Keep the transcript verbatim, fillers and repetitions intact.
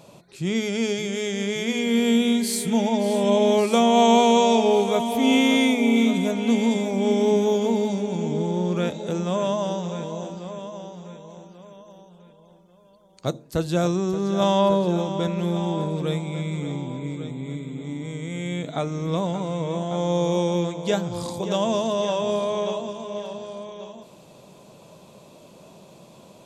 כי שמאלו ופיו נור אלוהי قد تجلى بنوره الله یا خدا